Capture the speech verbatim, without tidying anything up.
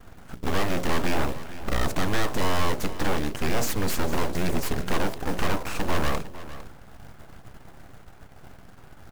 Главная проблема. Автомат Тектроника. Есть смысл брать двигатель, коробку, коробку ходовая?